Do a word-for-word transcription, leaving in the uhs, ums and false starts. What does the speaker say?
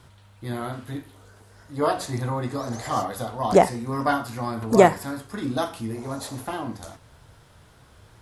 You know, you actually had already got in the car, is that right? Yeah. So you were about to drive away. Yeah. So it's pretty lucky that you actually found her.